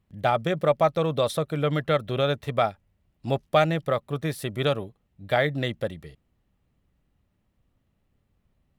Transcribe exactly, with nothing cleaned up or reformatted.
ଡାବେ ପ୍ରପାତରୁ ଦଶ କିଲୋମିଟର ଦୂରରେ ଥିବା ମୁପ୍ପାନେ ପ୍ରକୃତି ଶିବିରରୁ ଗାଇଡ୍ ନେଇପାରିବେ ।